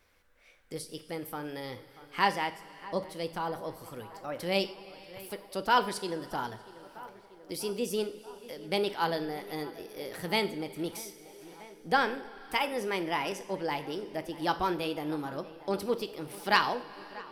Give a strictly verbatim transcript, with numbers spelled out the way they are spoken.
Dus ik ben van uh, huis uit ook tweetalig opgegroeid. Oh ja. Twee ver, totaal verschillende talen. Dus in die zin uh, ben ik al een, een, een, uh, gewend met mix. Dan, tijdens mijn reis, opleiding, dat ik Japan deed en noem maar op, ontmoet ik een vrouw